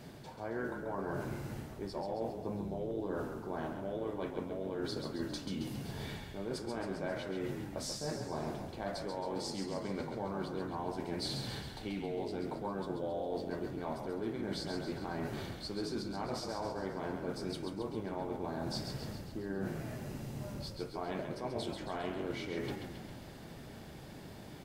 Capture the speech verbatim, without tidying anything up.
entire corner is all the molar gland, molar like the molars of your teeth. Now this gland is actually a scent gland. Cats you'll always see rubbing the corners of their mouths against tables and corners of walls and everything else. They're leaving their scent behind. So this is not a salivary gland, but since we're looking at all the glands here, it's defined. It's almost a triangular shaped